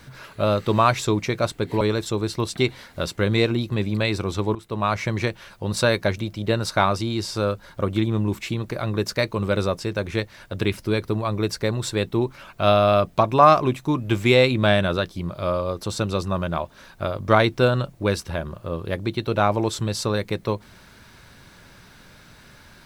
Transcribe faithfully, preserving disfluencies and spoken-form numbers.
Tomáš Souček a spekulovali v souvislosti s Premier League. My víme i z rozhovoru s Tomášem, že on se každý týden schází s rodilým mluvčím k anglické konverzaci, takže driftuje k tomu anglickému světu. Padla, Luďku, dvě jména zatím, co jsem zaznamenal. Brighton, West Ham. Jak by ti to dávalo smysl, jak je to